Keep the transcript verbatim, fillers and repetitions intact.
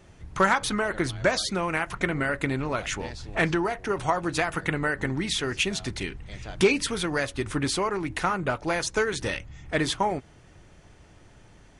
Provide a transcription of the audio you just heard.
Perhaps America's best-known African-American intellectual and director of Harvard's African-American Research Institute, Gates was arrested for disorderly conduct last Thursday at his home